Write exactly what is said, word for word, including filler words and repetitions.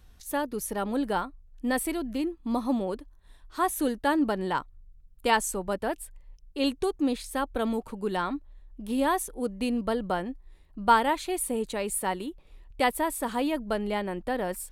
चा दुसरा मुलगा नसीरुद्दीन महमूद हा सुलतान बनला, त्यासोबतच इल्तुतमिशचा प्रमुख गुलाम घियास उद दीन बलबन बाराशे सेहेचाळीस साली त्याचा सहाय्यक बनल्यानंतरच